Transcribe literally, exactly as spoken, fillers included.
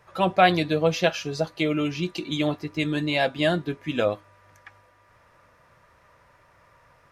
Campagnes de recherches archéologiques y ont été menées à bien depuis lors.